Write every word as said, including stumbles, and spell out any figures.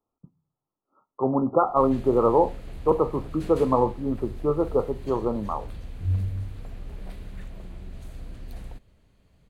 Comunicar a l'integrador tota sospita de malaltia infecciosa que afecti els animals.